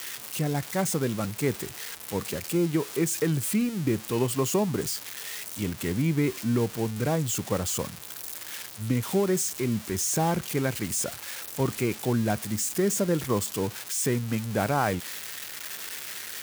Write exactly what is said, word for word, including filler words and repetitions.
que a la casa del banquete, porque aquello es el fin de todos los hombres, y el que vive lo pondrá en su corazón. Mejor es el pesar que la risa, porque con la tristeza del rostro se enmendará el